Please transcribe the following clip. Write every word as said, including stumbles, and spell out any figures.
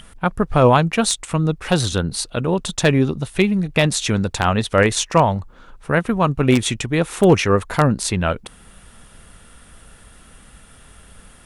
Apropos, I'm just from the President's, and ought to tell you that the feeling against you in the town is very strong, for everyone believes you to be a forger of currency note.